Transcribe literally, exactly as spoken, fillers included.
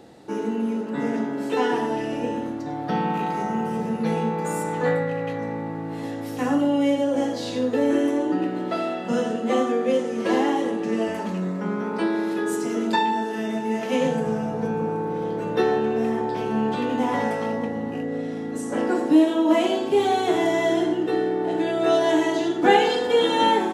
Been awakened.